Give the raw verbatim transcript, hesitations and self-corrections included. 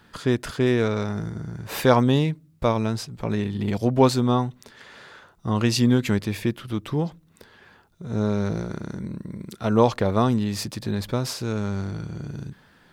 très très euh, fermé par, par les, les reboisements en résineux qui ont été faits tout autour, euh, alors qu'avant il, c'était un espace euh,